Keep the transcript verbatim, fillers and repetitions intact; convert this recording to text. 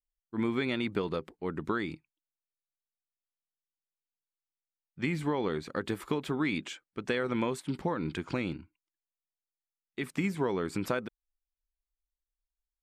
removing any buildup or debris. These rollers are difficult to reach, but they are the most important to clean. If these rollers inside the